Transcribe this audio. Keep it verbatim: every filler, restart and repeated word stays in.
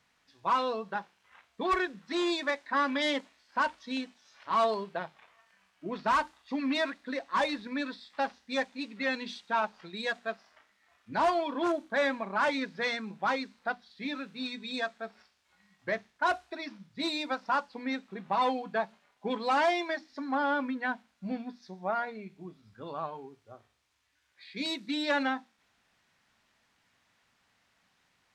valda, turdzive med sacīt salda, uz acu mirkli aizmirstas tiek ikdienišķās lietas, nav rūpēm, raizēm vai tad sirdī vietas, bet katrs dzīves acu mirkli bauda, kur laimes māmiņa mums vaigus glauda. Šī diena